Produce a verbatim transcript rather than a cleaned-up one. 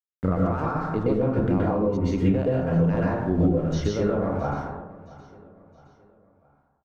Rafah és la capital del districte anomenat Governació de Rafah.